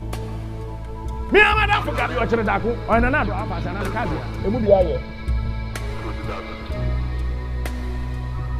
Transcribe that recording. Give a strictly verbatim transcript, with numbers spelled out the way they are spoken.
Me am not forget you are Daku, or another of us and Kazia. It would be a year.